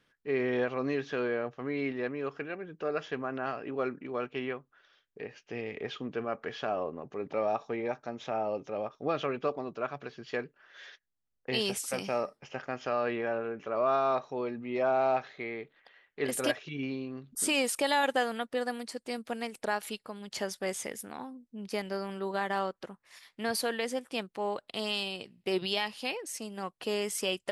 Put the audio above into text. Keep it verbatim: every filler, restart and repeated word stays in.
eh, reunirse en familia, amigos, generalmente toda la semana, igual, igual que yo, este, es un tema pesado, ¿no? Por el trabajo, llegas cansado del trabajo. Bueno, sobre todo cuando trabajas presencial, Y estás sí, cansado, estás cansado de llegar del trabajo, el viaje, el es que trajín. sí, es que la verdad uno pierde mucho tiempo en el tráfico muchas veces, ¿no? Yendo de un lugar a otro. No solo es el tiempo eh, de viaje, sino que si hay